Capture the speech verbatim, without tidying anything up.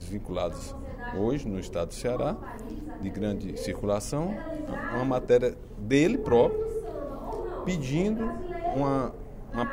Vinculados hoje no estado do Ceará, de grande circulação, uma matéria dele próprio, pedindo uma